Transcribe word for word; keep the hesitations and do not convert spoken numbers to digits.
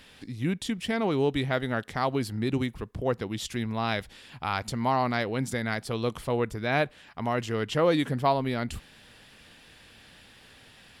YouTube channel, we will be having our Cowboys midweek report that we stream live uh, tomorrow night, Wednesday night, so look forward to that. I'm Arjo Ochoa. You can follow me on Twitter